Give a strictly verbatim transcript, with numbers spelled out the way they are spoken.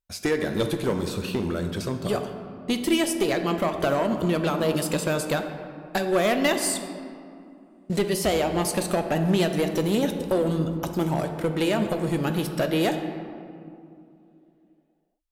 Stegen, jag tycker de är så himla intressanta. Ja, det är tre steg man pratar om, om jag blandar engelska och svenska. Awareness, det vill säga att man ska skapa en medvetenhet om att man har ett problem och hur man hittar det.